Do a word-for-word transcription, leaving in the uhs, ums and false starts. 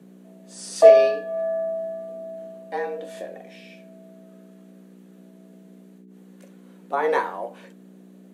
C, and finish. By now,